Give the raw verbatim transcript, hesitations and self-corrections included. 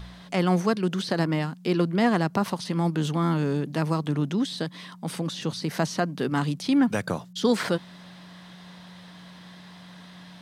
elle envoie de l'eau douce à la mer. Et l'eau de mer, elle n'a pas forcément besoin euh, d'avoir de l'eau douce en fonction sur ses façades maritimes. D'accord. Sauf